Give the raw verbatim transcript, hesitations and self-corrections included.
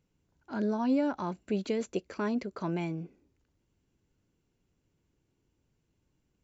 A lawyer of Bridges declined to comment